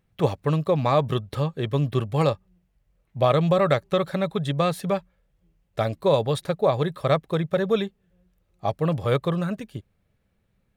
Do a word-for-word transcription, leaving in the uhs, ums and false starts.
କିନ୍ତୁ ଆପଣଙ୍କ ମାଆ ବୃଦ୍ଧ ଏବଂ ଦୁର୍ବଳ, ବାରମ୍ବାର ଡାକ୍ତରଖାନାକୁ ଯିବା ଆସିବା ତାଙ୍କ ଅବସ୍ଥାକୁ ଆହୁରି ଖରାପ କରିପାରେ ବୋଲି ଆପଣ ଭୟ କରୁନାହାନ୍ତି କି?